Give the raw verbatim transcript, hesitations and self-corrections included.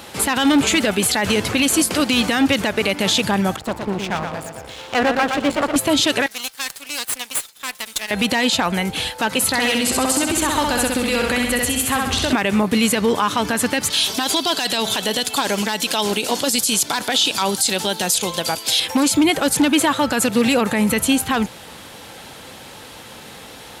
საღამო მშვიდობის რადიო თბილისის სტუდიიდან პირდაპირ ეთერში განმოგრძოთ მუშაობას. ევროკავშირის ოფისთან შეკრებილი ქართული ოცნების მხარდამჭერები დაიშალნენ. ვაკის რაიონის ოცნების ახალგაზრდული ორგანიზაციის თავმჯდომარემ მობილიზებულ ახალგაზრდებს მადლობა გადაუხადა და თქვა, რომ რადიკალური ოპოზიციის პარპაში აუცილებლად დასრულდება. მოისმინეთ ოცნების ახალგაზრდული ორგანიზაციის თავმჯდომარე